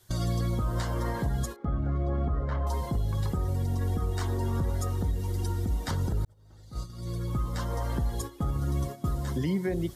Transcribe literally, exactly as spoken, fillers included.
Liebe Nicole,